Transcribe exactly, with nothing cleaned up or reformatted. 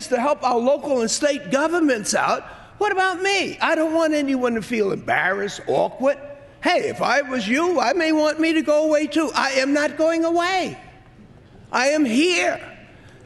to help our local and state governments out. What about me? I don't want anyone to feel embarrassed, awkward. Hey, if I was you, I may want me to go away too. I am not going away. I am here.